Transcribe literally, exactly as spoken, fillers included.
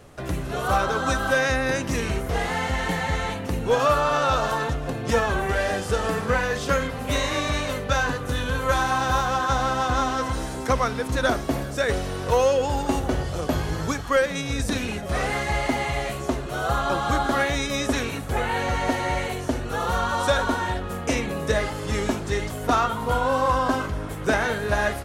Father, we thank you. Oh, your resurrection gave back to us. Come on, lift it up. Say, oh, uh, we praise you. We praise you, Lord. Oh, we praise you. We praise you, Lord. Say, in death you did far more than life.